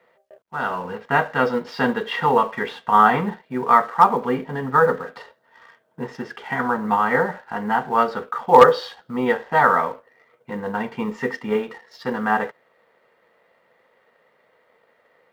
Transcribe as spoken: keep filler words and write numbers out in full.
Well, if that doesn't send a chill up your spine, you are probably an invertebrate. This is Cameron Meyer, and that was, of course, Mia Farrow in the nineteen sixty-eight cinematic